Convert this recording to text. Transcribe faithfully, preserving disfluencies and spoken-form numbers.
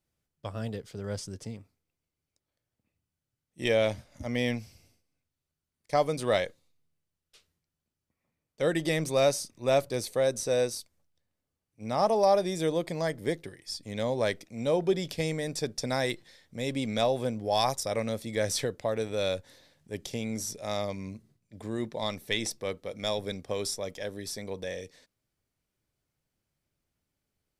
behind it for the rest of the team. Yeah, I mean, Calvin's right. thirty games less left, as Fred says. Not a lot of these are looking like victories, you know, like nobody came into tonight, maybe Melvin Watts. I don't know if you guys are part of the the Kings um, group on Facebook, but Melvin posts like every single day.